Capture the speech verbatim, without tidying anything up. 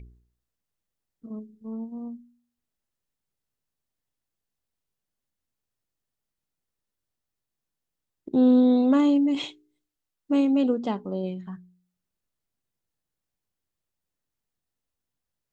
อ๋ออืมไม่ไม่ไม่ไม่รู้จักเลยค่ะ